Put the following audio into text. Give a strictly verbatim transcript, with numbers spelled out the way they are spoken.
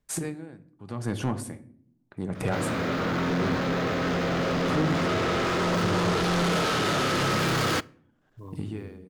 학생은 고등학생, 중학생, 그러니까 대학생. 어, 이게